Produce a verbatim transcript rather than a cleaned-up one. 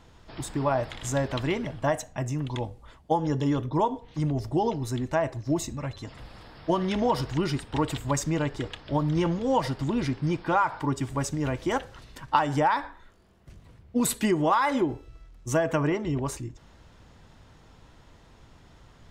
успевает за это время дать один гром. Он мне дает гром, ему в голову залетает восемь ракет. Он не может выжить против восьми ракет. Он не может выжить никак против восьми ракет, а я успеваю за это время его слить.